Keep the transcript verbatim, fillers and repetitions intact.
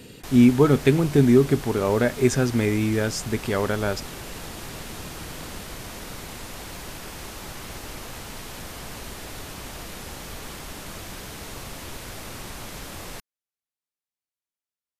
Y bueno, tengo entendido que por ahora esas medidas de que ahora las